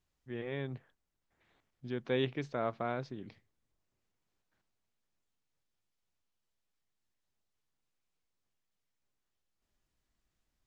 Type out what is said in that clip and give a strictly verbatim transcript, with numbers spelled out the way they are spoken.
Bien, yo te dije que estaba fácil.